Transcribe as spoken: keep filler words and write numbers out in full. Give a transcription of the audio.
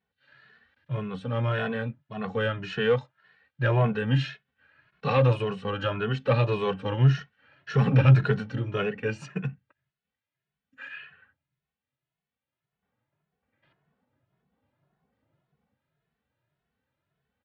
Ondan sonra ama yani bana koyan bir şey yok. Devam demiş. Daha da zor soracağım demiş. Daha da zor sormuş. Şu an daha da kötü durumda herkes.